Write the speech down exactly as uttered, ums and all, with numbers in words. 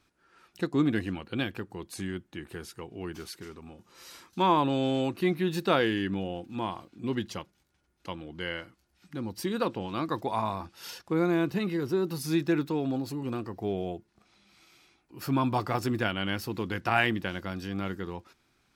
結構海の日までね結構梅雨っていうケースが多いですけれども、まああの緊急事態もまあ伸びちゃったので、でも梅雨だとなんかこうああこれがね天気がずっと続いてるとものすごくなんかこう不満爆発みたいなね外出たいみたいな感じになるけど、